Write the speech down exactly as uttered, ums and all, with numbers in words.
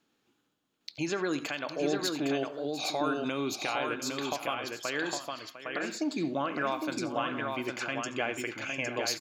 He's a really kind of old really school, old hard-nosed guy that's tough on his players. But I think you want your offensive lineman to be the kinds of guys that can handle